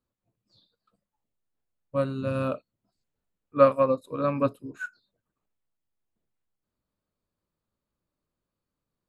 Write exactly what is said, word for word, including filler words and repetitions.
ولا؟ لا غلط، أولان باتور.